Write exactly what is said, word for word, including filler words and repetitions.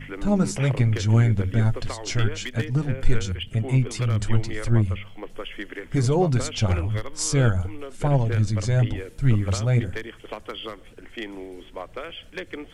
Thomas Lincoln joined the Baptist Church at Little Pigeon in eighteen twenty-three. His oldest child, Sarah, followed his example three years later.